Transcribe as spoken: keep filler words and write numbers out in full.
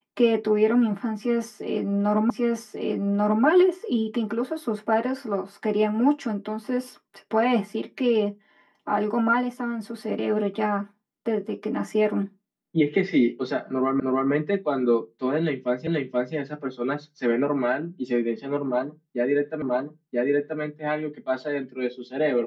que tuvieron infancias, eh, normacias, eh, normales y que incluso sus padres los querían mucho. Entonces, se puede decir que algo mal estaba en su cerebro ya desde que nacieron. Y es que sí, o sea, normal- normalmente cuando toda en la infancia, en la infancia de esas personas se ve normal y se evidencia normal, ya directamente, ya directamente es algo que pasa dentro de su cerebro.